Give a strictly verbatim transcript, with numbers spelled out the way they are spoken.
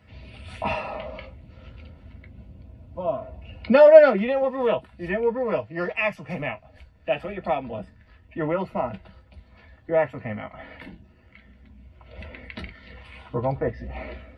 Fuck. No, no, no, you didn't whip your wheel. You didn't whip your wheel. Your axle came out. That's what your problem was. Your wheel's fine. Your axle came out. We're gonna fix it.